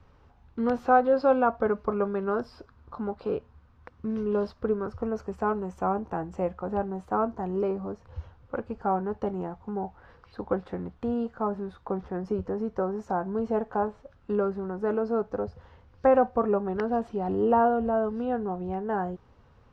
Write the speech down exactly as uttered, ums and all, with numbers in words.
no estaba yo sola, pero por lo menos como que los primos con los que estaban no estaban tan cerca, o sea, no estaban tan lejos, porque cada uno tenía como su colchonetica o sus colchoncitos y todos estaban muy cerca los unos de los otros, pero por lo menos hacia al lado, lado mío no había nadie.